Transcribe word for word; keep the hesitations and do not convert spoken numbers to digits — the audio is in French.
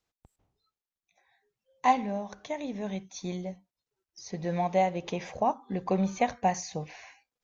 Alors qu'arriverait-il ? se demandait avec effroi le commissaire Passauf.